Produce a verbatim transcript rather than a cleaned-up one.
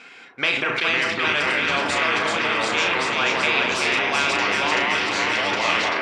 Make their plans to